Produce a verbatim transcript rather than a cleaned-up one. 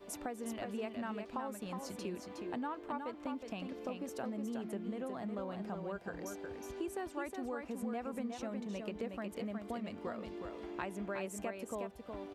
is president of the Economic Policy Institute, a nonprofit think tank focused on the needs of middle and low-income workers. He says right to work has never been shown to make a difference in employment growth. Eisenbray is skeptical